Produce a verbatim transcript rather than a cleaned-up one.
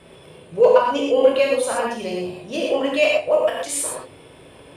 वो अपनी उम्र के अनुसार जी रहे हैं। ये उम्र के और पच्चीस साल